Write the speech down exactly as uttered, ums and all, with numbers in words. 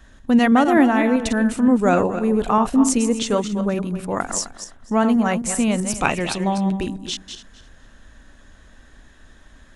When their mother and I returned from a row, we would often see the children waiting for us, running like sand spiders along the beach.